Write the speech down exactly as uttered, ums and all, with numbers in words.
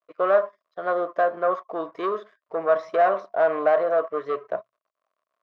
s'han adoptat nous cultius comercials en l'àrea del projecte.